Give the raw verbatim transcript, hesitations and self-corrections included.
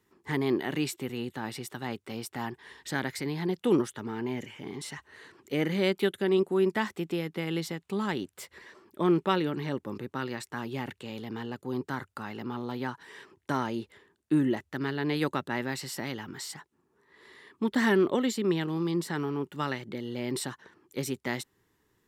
hänen ristiriitaisista väitteistään saadakseni hänet tunnustamaan erheensä. Erheet, jotka niin kuin tähtitieteelliset lait, on paljon helpompi paljastaa järkeilemällä kuin tarkkailemalla ja tai yllättämällä ne jokapäiväisessä elämässä. Mutta hän olisi mieluummin sanonut valehdelleensa, esittäisi